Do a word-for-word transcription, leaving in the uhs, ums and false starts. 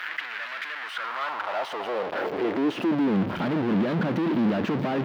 मुसलमान घरा सोजून एकुणीसशे दोन आणि भुरग्यां खातीर ईदाच्यो पार्टी